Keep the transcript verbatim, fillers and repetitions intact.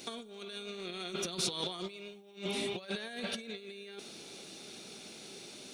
لن انتصر منهم ولكن